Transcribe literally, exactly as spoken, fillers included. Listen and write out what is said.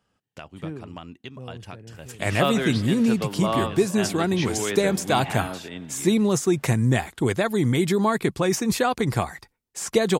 Darüber kann man im Alltag treffen. And everything you need to keep your business running with Stamps dot com. Seamlessly connect with every major marketplace and shopping cart. Schedule